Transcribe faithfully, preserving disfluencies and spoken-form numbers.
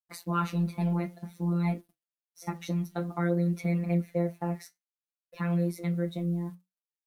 Washington with affluent sections of Arlington and Fairfax counties in Virginia.